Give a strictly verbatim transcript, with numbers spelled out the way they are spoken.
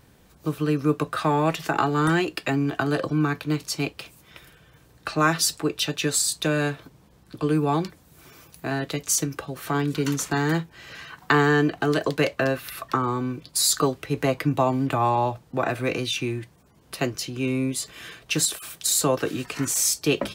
lovely rubber cord that I like, and a little magnetic clasp which I just uh, glue on. Uh, dead simple findings there. And a little bit of um, Sculpey Bacon Bond or whatever it is you tend to use, just so that you can stick